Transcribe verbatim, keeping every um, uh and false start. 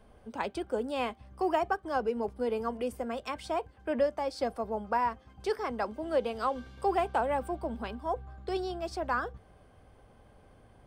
Điện thoại trước cửa nhà, cô gái bất ngờ bị một người đàn ông đi xe máy áp sát rồi đưa tay sờ vào vòng ba. Trước hành động của người đàn ông, cô gái tỏ ra vô cùng hoảng hốt. Tuy nhiên ngay sau đó,